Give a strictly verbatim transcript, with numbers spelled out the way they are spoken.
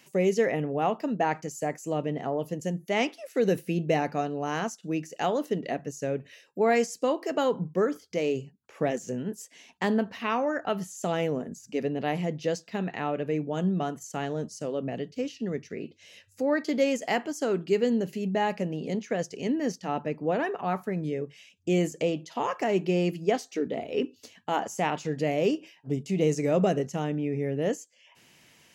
Fraser, and welcome back to Sex, Love, and Elephants. And thank you for the feedback on last week's elephant episode, where I spoke about birthday presents and the power of silence, given that I had just come out of a one-month silent solo meditation retreat. For today's episode, given the feedback and the interest in this topic, what I'm offering you is a talk I gave yesterday, uh, Saturday, it'll be two days ago by the time you hear this,